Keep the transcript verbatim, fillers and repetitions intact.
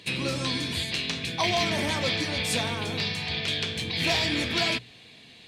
blues. I wanna have a good time. Then you break